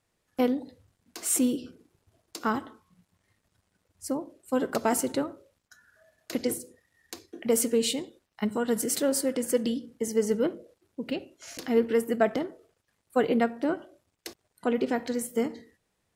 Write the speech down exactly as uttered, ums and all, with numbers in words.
L, C, R. So for capacitor it is dissipation, and for resistor also it is a D is visible. Okay, I will press the button. For inductor, quality factor is there.